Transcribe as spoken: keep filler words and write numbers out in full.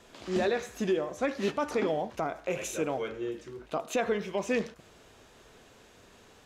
Il a l'air stylé, hein. C'est vrai qu'il est pas très grand, hein. Putain, excellent. Tu sais à quoi il me fait penser?